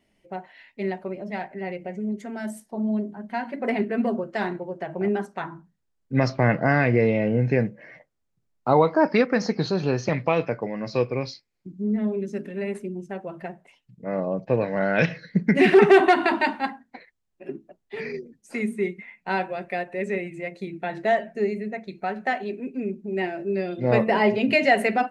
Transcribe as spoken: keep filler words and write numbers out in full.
en la comida, o sea, la arepa es mucho más común acá que, por ejemplo, en Bogotá. En Bogotá comen más pan. Más pan. Ah, ya, ya, ya entiendo. Aguacate, yo pensé que ustedes le decían palta como nosotros. No, nosotros le decimos aguacate. No, todo mal. Sí, sí, aguacate se dice aquí, falta, tú dices aquí falta y mm, mm, no, no, pues No, alguien que ya sepa